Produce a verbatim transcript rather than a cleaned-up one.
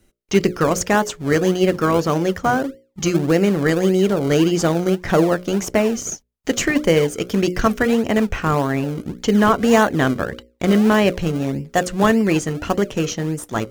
Do the Girl Scouts really need a girls-only club? Do women really need a ladies-only co-working space? The truth is, it can be comforting and empowering to not be outnumbered, and in my opinion, that's one reason publications like